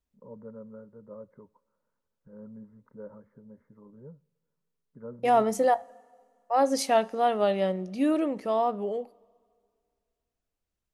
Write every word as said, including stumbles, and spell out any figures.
O dönemlerde daha çok e, müzikle haşır neşir oluyor. Biraz Ya bizi mesela bazı şarkılar var yani. Diyorum ki abi o